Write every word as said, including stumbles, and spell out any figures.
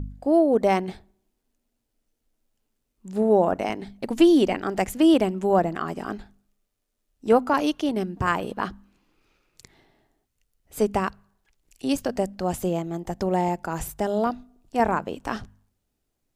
kuuden vuoden, eiku viiden, anteeksi, viiden vuoden ajan, joka ikinen päivä, sitä istutettua siementä tulee kastella ja ravita.